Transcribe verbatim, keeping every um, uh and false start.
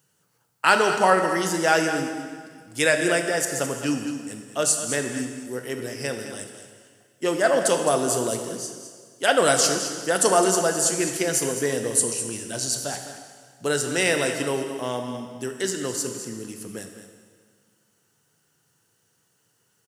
I know part of the reason y'all even get at me like that is because I'm a dude. And us men, we were able to handle it. Like, yo, y'all don't talk about Lizzo like this. Y'all know that's true. If y'all talk about Lizzo like this, you're getting canceled or banned on social media. That's just a fact. But as a man, like, you know, um, there isn't no sympathy really for men.